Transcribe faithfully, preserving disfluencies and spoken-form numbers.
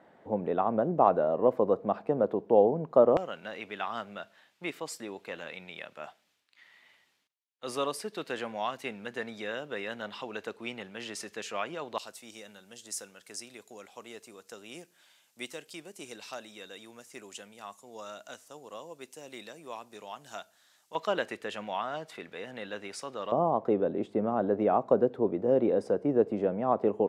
هم للعمل بعد أن رفضت محكمة الطعون قرار النائب العام بفصل وكلاء النيابة. أصدرت ست تجمعات مدنية بيانا حول تكوين المجلس التشريعي أوضحت فيه أن المجلس المركزي لقوى الحرية والتغيير بتركيبته الحالية لا يمثل جميع قوى الثورة وبالتالي لا يعبر عنها. وقالت التجمعات في البيان الذي صدر عقب الاجتماع الذي عقدته بدار أساتذة جامعة الخرطوم